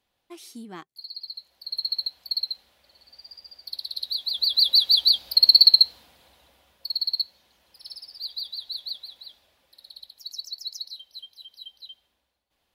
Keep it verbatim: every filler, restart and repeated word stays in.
日は